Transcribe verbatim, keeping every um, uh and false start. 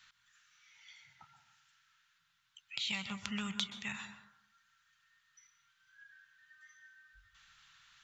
Я люблю тебя.